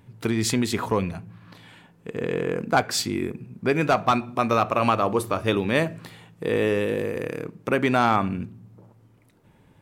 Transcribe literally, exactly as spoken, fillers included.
τρεις και μισό χρόνια. Ε, εντάξει, δεν είναι τα, πάντα τα πράγματα όπως τα θέλουμε. Ε, πρέπει να,